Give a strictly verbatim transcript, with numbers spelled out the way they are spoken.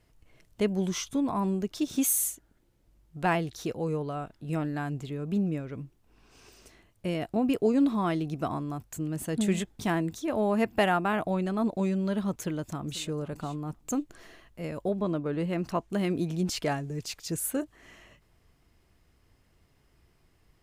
de buluştuğun andaki his belki o yola yönlendiriyor, bilmiyorum. Ee, ama bir oyun hali gibi anlattın mesela Hı. çocukken ki o hep beraber oynanan oyunları hatırlatan bir şey olarak anlattın. Ee, o bana böyle hem tatlı hem ilginç geldi açıkçası.